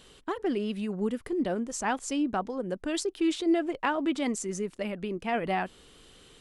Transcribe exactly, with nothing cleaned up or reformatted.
I believe you would have condoned the South Sea Bubble and the persecution of the Albigenses if they had been carried out.